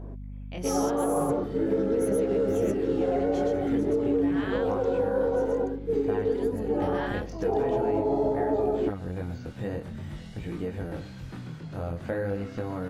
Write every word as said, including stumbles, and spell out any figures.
Es was the pit, which would give her a fairly similar